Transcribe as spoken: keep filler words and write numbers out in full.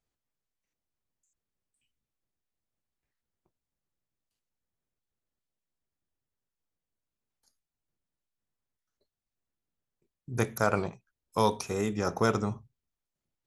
De carne. Ok, de acuerdo.